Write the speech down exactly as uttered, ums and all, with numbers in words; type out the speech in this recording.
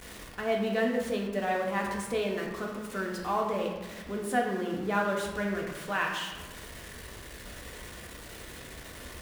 I had begun to think that I would have to stay in that clump of ferns all day, when suddenly Yowler sprang like a flash.